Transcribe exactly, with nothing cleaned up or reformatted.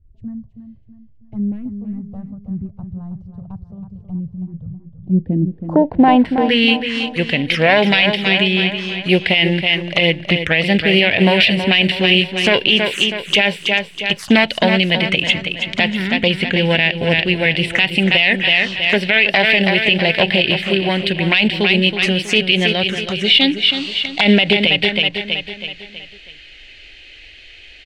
And mindfulness therefore can be applied to absolutely anything you do. You can cook mindfully, you can draw mindfully, you can uh, be present with your emotions mindfully. So it's, it's just, just it's not only meditation. That's basically what I, what we were discussing there. Because very often we think like, okay, if we want to be mindful, we need to sit in a lotus position and meditate.